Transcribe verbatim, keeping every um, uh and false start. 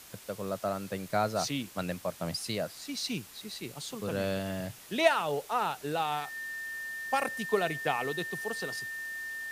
con l'Atalanta in casa, sì, manda in porta Messias. Sì, sì, sì, sì, assolutamente. Pure... Leao ha la particolarità, l'ho detto forse la settimana